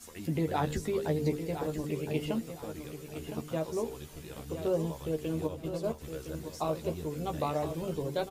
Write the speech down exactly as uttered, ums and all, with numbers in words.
Date आ चुकी है। आइए देखते हैं नोटिफिकेशन आप लोग तो चैनल को आज तक सूचना बारह जून दो हजार